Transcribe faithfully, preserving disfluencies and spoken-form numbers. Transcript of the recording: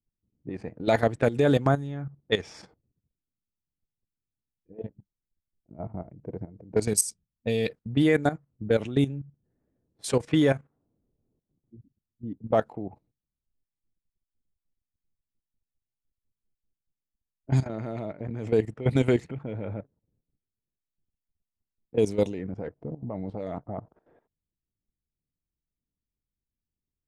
Dice, la capital de Alemania es. eh, Ajá, interesante. Entonces, eh, Viena, Berlín, Sofía y Bakú. En efecto, en efecto. Es Berlín, exacto. Vamos a, a-